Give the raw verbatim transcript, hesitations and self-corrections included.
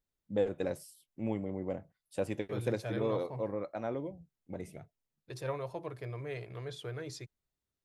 vértela, es muy, muy, muy buena. O sea, si te Pues gusta le el echaré un estilo ojo. horror análogo, buenísima. Le echaré un ojo porque no me, no me suena y sí.